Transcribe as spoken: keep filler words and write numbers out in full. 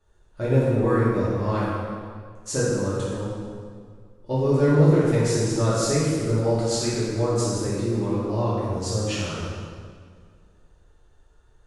"I never worry about mine," said the Electro, although their mother thinks it is not safe for them all to sleep at once as they do on a log in the sunshine.